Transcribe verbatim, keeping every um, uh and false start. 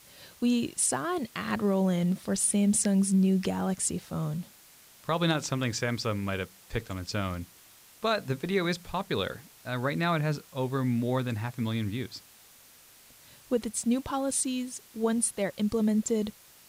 We saw an ad roll in for Samsung's new Galaxy phone. Probably not something Samsung might have picked on its own, but the video is popular. Uh, right now it has over more than half a million views. With its new policies, once they're implemented,